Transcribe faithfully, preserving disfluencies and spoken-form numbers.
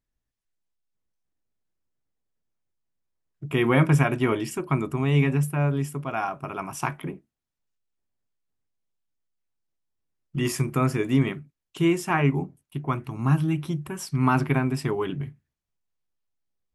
Ok, voy a empezar yo, ¿listo? Cuando tú me digas ya estás listo para, para la masacre. Listo, entonces dime, ¿qué es algo que cuanto más le quitas, más grande se vuelve?